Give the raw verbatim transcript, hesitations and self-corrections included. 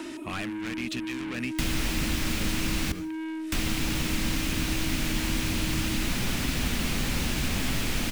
I'm ready to do anything good.